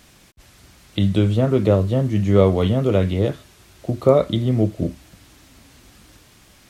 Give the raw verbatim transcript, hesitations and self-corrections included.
Il devient le gardien du dieu hawaïen de la guerre, Kuka-Ilimoku.